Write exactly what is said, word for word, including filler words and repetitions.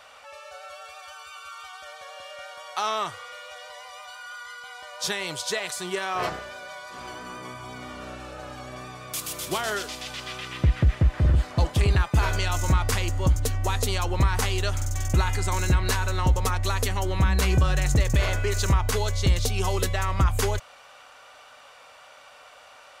Uh, James Jackson, y'all. Word. Okay, now pop me off of my paper. Watching y'all with my hater. Blockers on and I'm not alone, but my Glock at home with my neighbor. That's that bad bitch on my porch and she holding down my fortune.